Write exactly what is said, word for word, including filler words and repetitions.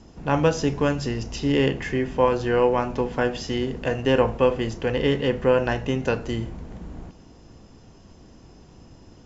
Number Sequence is T eight three four zero one two five C and date of birth is twenty eight April nineteen thirty.